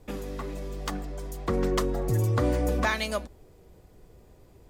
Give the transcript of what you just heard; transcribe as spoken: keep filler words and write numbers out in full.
Banning up.